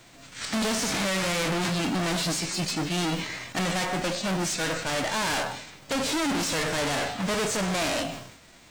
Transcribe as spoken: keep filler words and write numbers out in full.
And Justice Perry, when you, you mentioned sixty-two B and the fact that they can be certified up, they can be certified up, but it's a may.